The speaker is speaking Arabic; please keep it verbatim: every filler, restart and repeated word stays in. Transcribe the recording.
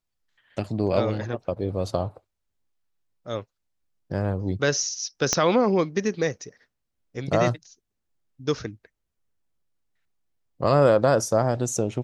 تاخده اه أول احنا مرة بيبقى صعب. اه يا لهوي. بس بس عموما هو امبيدد مات يعني، اه. امبيدد دفن. انا لا الصراحة لسه